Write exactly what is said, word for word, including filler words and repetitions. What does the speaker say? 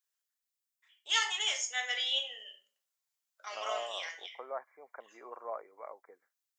يعني ناس معماريين عمراني اه يعني. وكل واحد فيهم كان بيقول رأيه بقى وكده.